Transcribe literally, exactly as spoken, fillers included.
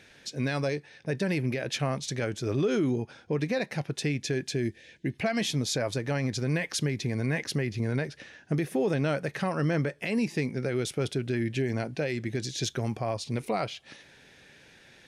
And now they, they don't even get a chance to go to the loo or, or to get a cup of tea to, to replenish themselves. They're going into the next meeting and the next meeting and the next. And before they know it, they can't remember anything that they were supposed to do during that day because it's just gone past in a flash.